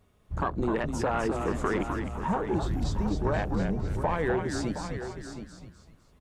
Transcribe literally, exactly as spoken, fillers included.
company that size for free. How does Steve Rattman fire the C E O?